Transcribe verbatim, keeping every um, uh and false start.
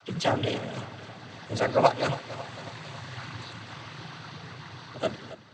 Xin chào các bạn nhé.